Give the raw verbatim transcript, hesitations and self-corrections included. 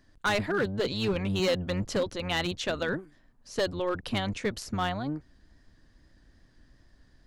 "I heard that you and he had been tilting at each other," said Lord Cantrip, smiling.